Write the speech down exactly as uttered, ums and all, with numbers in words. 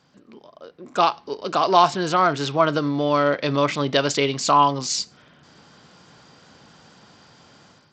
got got Lost in His Arms is one of the more emotionally devastating songs